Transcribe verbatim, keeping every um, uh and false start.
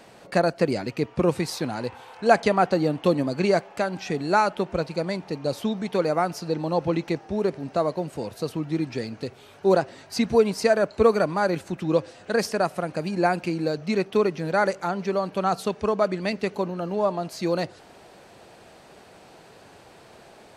caratteriale che professionale. La chiamata di Antonio Magri ha cancellato praticamente da subito le avance del Monopoli, che pure puntava con forza sul dirigente. Ora si può iniziare a programmare il futuro. Resterà a Francavilla anche il direttore generale Angelo Antonazzo, probabilmente con una nuova mansione.